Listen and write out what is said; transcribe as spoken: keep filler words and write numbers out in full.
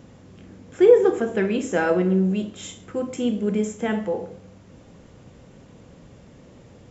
Please look for Theresa when you reach Pu Ti Buddhist Temple.